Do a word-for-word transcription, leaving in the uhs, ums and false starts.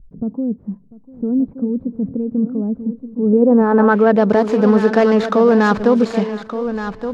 Успокоиться. Сонечка учится в третьем классе. Уверена, она могла добраться до музыкальной школы на автобусе.